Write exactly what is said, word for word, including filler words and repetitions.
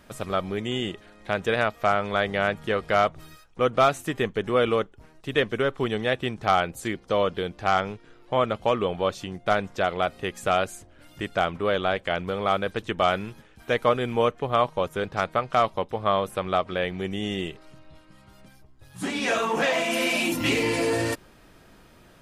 สำหรับมื้อนี้ท่านจะได้รับฟังรายงานเกี่ยวกับรถบัสที่เต็มไปด้วยรถที่เต็มไปด้วยผู้ยงย้ายถิ่นฐานสืบต่อเดินทางฮอดนครหลวงวอชิงตันจากรัฐเท็กซัสติดตามด้วยรายการเมืองลาวในปัจจุบันแต่ก่อนอื่นหมดพวกเราขอเชิญทานฟังข่าวของพวกเราสำหรับแรงมื้อนี้